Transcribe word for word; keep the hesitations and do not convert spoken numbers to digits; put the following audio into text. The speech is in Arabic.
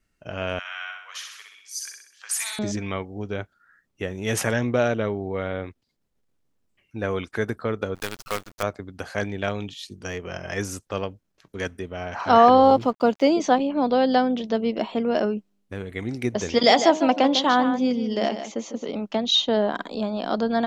آه، واشوف الفاسيلتيز مم. الموجوده. يعني يا سلام بقى لو آه، لو الكريدت كارد او الديبت كارد بتاعتي بتدخلني لاونج، ده يبقى عز الطلب، بجد يبقى حاجه حلوه اه، قوي. فكرتني صحيح، موضوع اللاونج ده بيبقى حلو قوي. ده يبقى جميل جدا بس يعني. للاسف ما كانش عندي الاكسس، ما كانش يعني اقدر ان انا